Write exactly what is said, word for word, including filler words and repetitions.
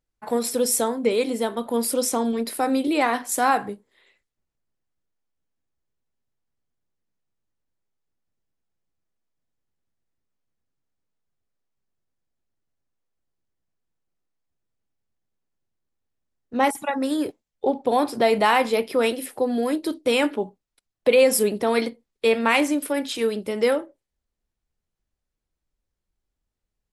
A construção deles é uma construção muito familiar, sabe? Mas pra mim, o ponto da idade é que o Aang ficou muito tempo preso, então ele é mais infantil, entendeu?